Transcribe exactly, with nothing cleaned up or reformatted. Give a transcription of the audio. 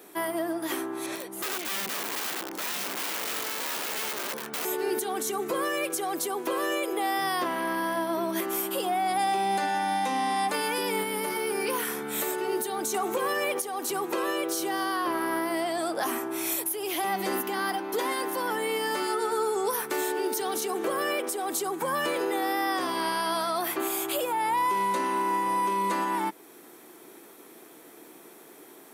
Don't you worry, don't you worry now, yeah. Don't you worry, don't you worry, child. See, heaven's got a plan for you. Don't you worry, don't you worry now, yeah.